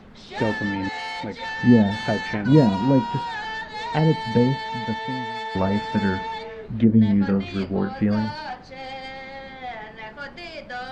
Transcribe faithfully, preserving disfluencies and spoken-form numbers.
dopamine, like yeah, type channel. Yeah, like just at its base, the things in life that are giving you those reward feelings